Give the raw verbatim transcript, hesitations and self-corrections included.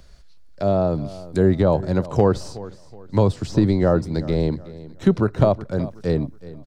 Um, there you go. And of course, most receiving yards in the game. Cooper Kupp and, and